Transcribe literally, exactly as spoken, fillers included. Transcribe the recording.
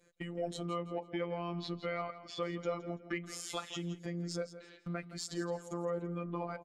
You want to know what the alarm's about, so you don't want big flashing things that make you steer off the road in the night.